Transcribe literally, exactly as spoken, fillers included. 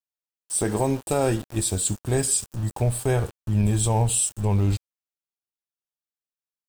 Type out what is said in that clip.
Sa grande taille et sa souplesse lui confèrent une aisance dans le jeu.